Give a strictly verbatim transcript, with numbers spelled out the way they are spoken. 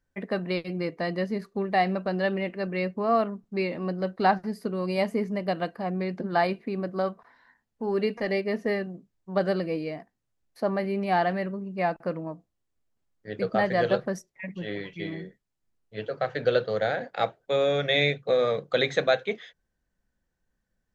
Minute का break देता है, जैसे स्कूल टाइम में पंद्रह मिनट का ब्रेक हुआ और बे- मतलब क्लासेस शुरू हो गई, ऐसे इसने कर रखा है। मेरी तो लाइफ ही मतलब पूरी तरीके से बदल गई है। समझ ही नहीं आ रहा मेरे को कि क्या करूं अब। ये तो इतना काफी ज्यादा गलत। फ्रस्ट्रेट हो जी चुकी जी। हूँ। ये तो काफी गलत हो रहा है। आपने कलीग से बात की?